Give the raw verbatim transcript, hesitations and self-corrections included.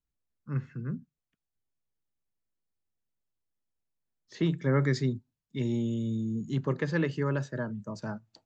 Ujú. Sí, claro que sí. ¿Y, y por qué se eligió la cerámica? O sea,